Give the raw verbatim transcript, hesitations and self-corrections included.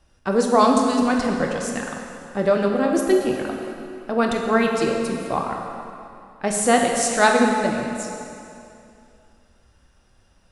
I was wrong to lose my temper just now. I don't know what I was thinking of. I went a great deal too far. I said extravagant things.